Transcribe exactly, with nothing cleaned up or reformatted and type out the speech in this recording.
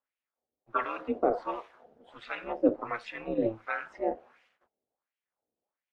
Dorothy pasó sus años de formación y la infancia